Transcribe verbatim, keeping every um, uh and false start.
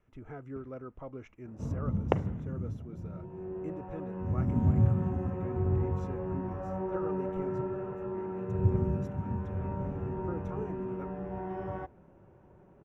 to have your letter published in Cerebus. Cerebus was an independent black and white company by a guy named Dave Sim, who is thoroughly canceled now for being anti-feminist, but uh, for a time, you know, that